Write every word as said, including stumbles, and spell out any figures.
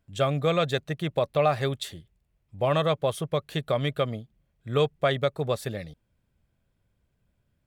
ଜଙ୍ଗଲ ଯେତିକି ପତଳା ହେଉଛି, ବଣର ପଶୁପକ୍ଷୀ କମି କମି, ଲୋପ୍ ପାଇବାକୁ ବସିଲେଣି ।